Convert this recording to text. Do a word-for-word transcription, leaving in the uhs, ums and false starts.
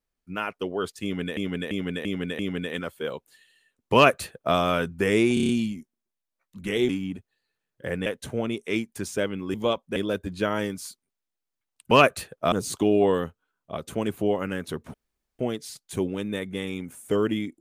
not the worst team in the team in the team in the team in the team in the N F L. But uh, they gave and that twenty-eight to seven leave up. They let the Giants, but uh, score uh, twenty-four unanswered points to win that game, thirty.